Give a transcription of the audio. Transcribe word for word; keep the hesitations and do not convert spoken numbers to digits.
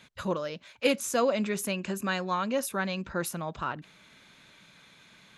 Totally. It's so interesting because my longest running personal pod